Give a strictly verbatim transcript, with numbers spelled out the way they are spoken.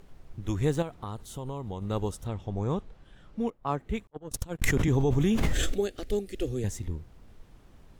দুহেজাৰ আঠ চনৰ মন্দাৱস্থাৰ সময়ত মোৰ আৰ্থিক অৱস্থাৰ ক্ষতি হ'ব বুলি মই আতংকিত হৈ আছিলোঁ।